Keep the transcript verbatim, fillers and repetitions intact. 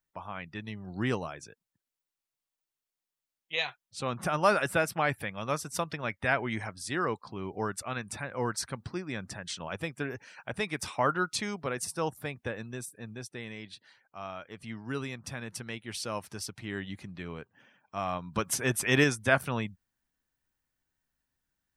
behind, didn't even realize it. Yeah. So unless that's my thing, unless it's something like that where you have zero clue, or it's uninten- or it's completely intentional. I think that I think it's harder to, but I still think that in this in this day and age, uh, if you really intended to make yourself disappear, you can do it. Um, but it's it is definitely